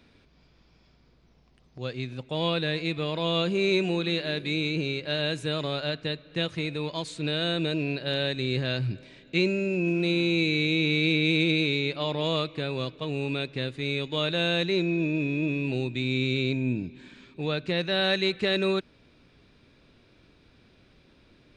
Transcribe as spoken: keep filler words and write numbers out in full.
وإذ قال إبراهيم لأبيه آزر أتتخذ أصناما آلهة إني أراك وقومك في ضلال مبين وكذلك نري